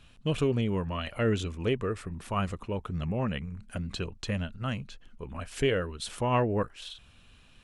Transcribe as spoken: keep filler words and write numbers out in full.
Not only were my hours of labour from five o'clock in the morning until ten at night, but my fare was far worse.